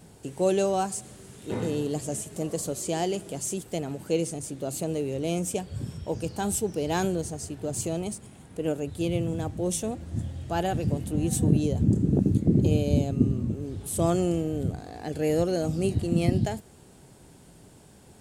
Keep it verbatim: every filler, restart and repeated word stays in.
Psicólogas y las asistentes sociales que asisten a mujeres en situación de violencia o que están superando esas situaciones, pero requieren un apoyo para reconstruir su vida. Eh, son alrededor de dos mil quinientas